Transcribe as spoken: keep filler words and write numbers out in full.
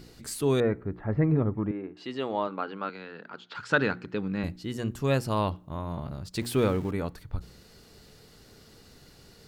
엑소의 그 잘생긴 얼굴이 시즌 일 마지막에 아주 작살이 났기 때문에 시즌 이에서 어, 직소의 얼굴이 어떻게 바